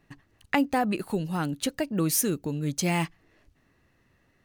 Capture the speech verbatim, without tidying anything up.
Anh ta bị khủng hoảng trước cách đối xử của người cha.